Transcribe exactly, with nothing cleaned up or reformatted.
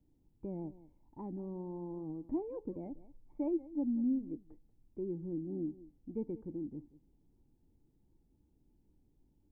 で、あのー、慣用句で Face the music っていう風に出てくるんです。